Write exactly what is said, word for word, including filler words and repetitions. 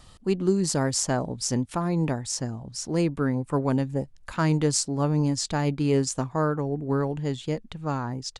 we'd lose ourselves and find ourselves laboring for one of the kindest, lovingest ideas the hard old world has yet devised.